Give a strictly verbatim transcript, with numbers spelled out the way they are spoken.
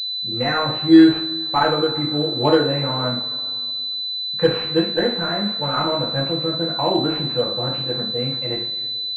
Now here's five other people. What are they on? Because there's times when I'm on the fence on something, I'll listen to a bunch of different things, and if